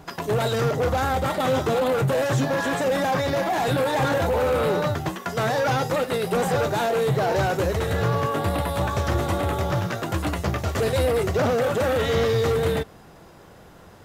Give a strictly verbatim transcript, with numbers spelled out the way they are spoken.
ìwàlẹ̀ òkú bá bá pàwọn pẹ̀lú tó ṣubúṣu ṣe yá nílé bẹ́ẹ̀ ló yá lóko náírà tó ní ìjọsìn kárí jàre abẹ́ni abẹ́ni ìjọ́jọ́ yìí.